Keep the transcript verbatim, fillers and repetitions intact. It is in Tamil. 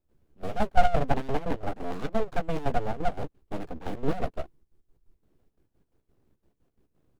மகன் கம்மியானதுனால எனக்கு பயமா இருக்கும்.